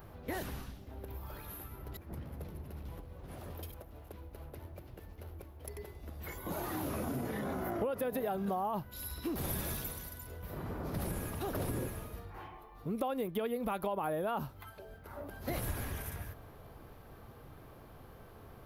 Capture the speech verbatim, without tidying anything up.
好啦，就有隻人馬。咁當然叫我鷹拍過埋嚟啦。